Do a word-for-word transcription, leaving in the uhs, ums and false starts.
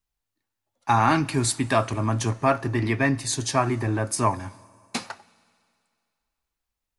Ha anche ospitato la maggior parte degli eventi sociali della zona.